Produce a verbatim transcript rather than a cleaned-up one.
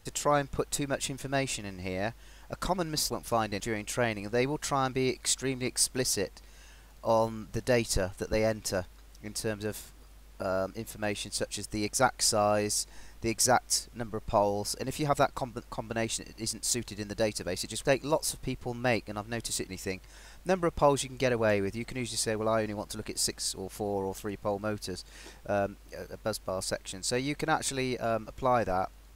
to try and put too much information in here. A common mistake won't find it during training. They will try and be extremely explicit on the data that they enter in terms of um, information such as the exact size, the exact number of poles, and if you have that com combination that isn't suited in the database, it just like lots of people make, and I've noticed it anything. Number of poles you can get away with. You can usually say, well, I only want to look at six or four or three pole motors, um, a bus bar section. So you can actually um, apply that